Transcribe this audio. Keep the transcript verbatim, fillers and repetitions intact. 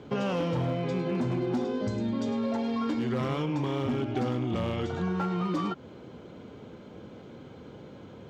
Irama dan lagu